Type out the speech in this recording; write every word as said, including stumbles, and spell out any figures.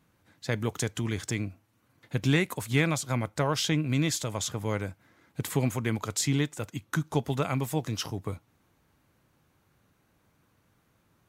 zei Blok ter toelichting. Het leek of Jernas Ramatarsingh minister was geworden, het Forum voor Democratie-lid dat I Q koppelde aan bevolkingsgroepen.